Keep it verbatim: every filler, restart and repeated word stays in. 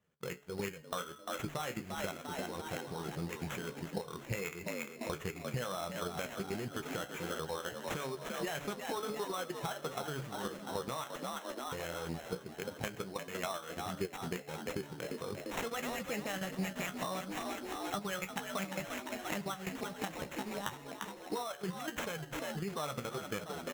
like the way that our, our society is set up is long term tourism, making sure that people are okay, or taken care of, or investing in infrastructure, or so yeah, some quarters were allowed to cut, but others were, were not, and it depends on what they are, and who gets to make that decision, I suppose. So what do you think of as an example of, of where we cut points, and why we cut points to do that? Well, you had said, we brought up another example